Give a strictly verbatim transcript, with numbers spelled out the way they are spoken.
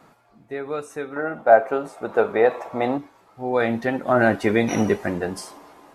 There were several battles with the Viet Minh who were intent on achieving independence.